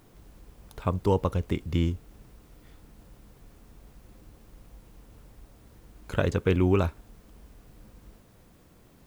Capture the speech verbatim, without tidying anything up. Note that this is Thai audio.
ทำตัวปกติดีใครจะไปรู้ล่ะ